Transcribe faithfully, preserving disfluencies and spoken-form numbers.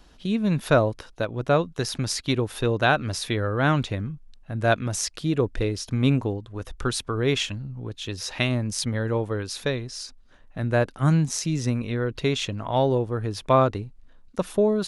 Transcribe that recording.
He even felt that without this mosquito-filled atmosphere around him, and that mosquito paste mingled with perspiration which his hand smeared over his face, and that unceasing irritation all over his body, the forest